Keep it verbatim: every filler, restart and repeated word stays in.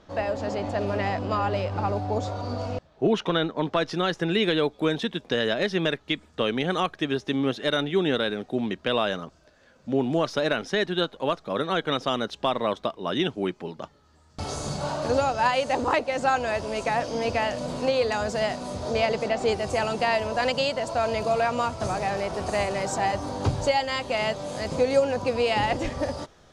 Ja sitten semmoinen maalihalukkuus. Huuskonen on paitsi naisten liigajoukkueen sytyttäjä ja esimerkki, toimii hän aktiivisesti myös erän junioreiden kummipelaajana. Muun muassa erän C-tytöt ovat kauden aikana saaneet sparrausta lajin huipulta. Se on vähän itse vaikea sanoa, että mikä, mikä niille on se mielipide siitä, että siellä on käynyt, mutta ainakin itsestä on niin ollut ihan mahtavaa käydä niiden treeneissä. Että siellä näkee, että, että kyllä junnutkin vie. Että